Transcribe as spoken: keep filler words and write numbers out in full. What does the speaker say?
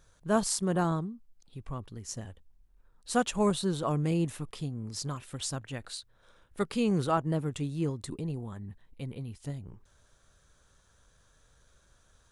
"Thus, madame," he promptly said, "such horses are made for kings, not for subjects, for kings ought never to yield to anyone in anything."